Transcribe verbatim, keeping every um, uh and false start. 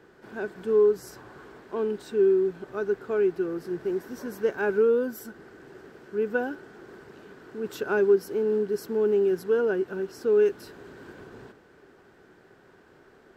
have doors onto other corridors and things. This is the Arose River, which I was in this morning as well. I, I saw it